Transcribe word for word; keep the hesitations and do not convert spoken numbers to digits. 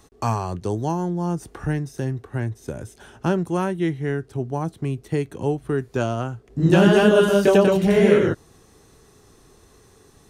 Ah, the long-lost prince and princess. I'm glad you're here to watch me take over the... None of us don't care!